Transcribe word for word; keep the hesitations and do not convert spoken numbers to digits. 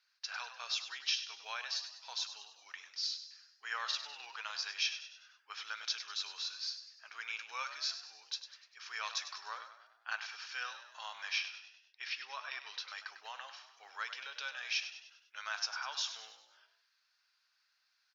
to help us reach the widest possible audience. We are a small organisation with limited resources, and we need worker support if we are to grow and fulfil our mission. If you are able to make a one-off or regular donation, no matter how small,